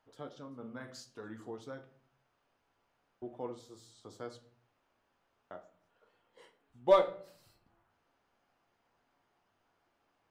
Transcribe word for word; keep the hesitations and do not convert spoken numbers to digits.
touch on the next thirty-four seconds. We'll call this a success. But